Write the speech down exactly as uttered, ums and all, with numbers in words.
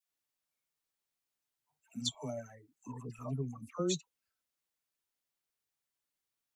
That's why I go to the other one first.